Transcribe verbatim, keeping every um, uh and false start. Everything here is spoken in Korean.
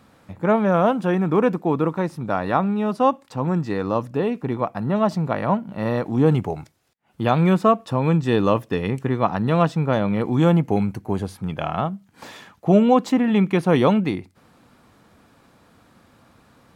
그러면 저희는 노래 듣고 오도록 하겠습니다. 양요섭, 정은지의 Love Day 그리고 안녕하신가영의 우연히 봄. 양요섭, 정은지의 Love Day 그리고 안녕하신가영의 우연히 봄 듣고 오셨습니다. 공오칠일님께서 영디